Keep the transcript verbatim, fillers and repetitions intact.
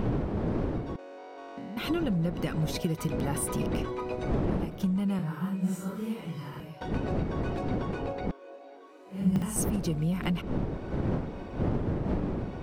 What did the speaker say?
نحن لم نبدأ مشكلة البلاستيك، لكننا نستطيع علاجه. الناس في جميع أنحاء